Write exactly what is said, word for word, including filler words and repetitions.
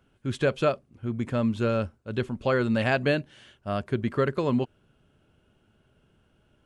who steps up, who becomes uh, a different player than they had been, uh, could be critical. And we'll